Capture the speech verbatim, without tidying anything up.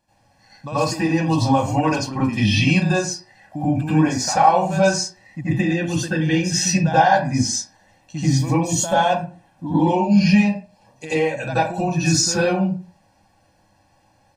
Nós teremos lavouras protegidas, culturas salvas e teremos também cidades que vão estar longe é, da condição